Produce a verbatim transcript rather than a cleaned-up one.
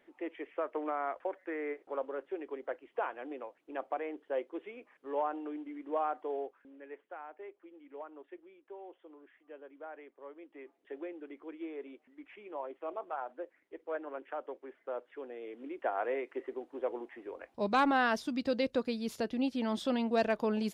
che c'è stata una forte collaborazione con i pakistani, almeno in apparenza è così, lo hanno individuato nell'estate, quindi lo hanno seguito, sono riusciti ad arrivare probabilmente seguendo dei corrieri vicino a Islamabad e poi hanno lanciato questa azione militare che si è conclusa con l'uccisione. Obama ha subito detto che gli Stati Uniti non sono in guerra con l'Islam